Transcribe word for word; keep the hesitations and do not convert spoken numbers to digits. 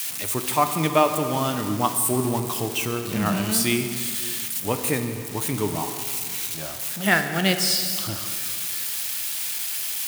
If we're talking about the one, or we want four to one culture in mm-hmm. our M C, what can what can go wrong? Yeah. Yeah, when it's